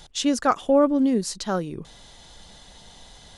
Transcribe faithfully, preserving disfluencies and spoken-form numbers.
She has got horrible news to tell you.